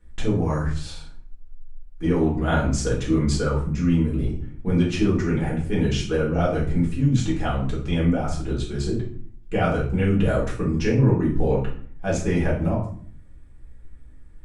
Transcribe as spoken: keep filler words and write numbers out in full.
"Dwarfs," the old man said to himself dreamily when the children had finished their rather confused account of the ambassador's visit, gathered no doubt from general report, as they had not